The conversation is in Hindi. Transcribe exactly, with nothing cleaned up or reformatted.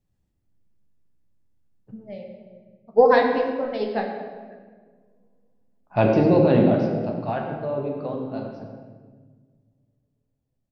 नहीं, वो हर चीज को नहीं काट सकता। हर चीज को क्यों नहीं काट सकता? काट तो अभी कौन काट सकता?